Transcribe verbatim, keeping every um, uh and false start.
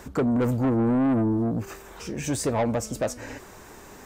comme Love Guru, ou je, je sais vraiment pas ce qui se passe.